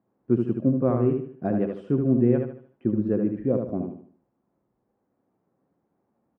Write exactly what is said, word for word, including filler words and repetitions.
peut se comparer à l'ère secondaire que vous avez pu apprendre.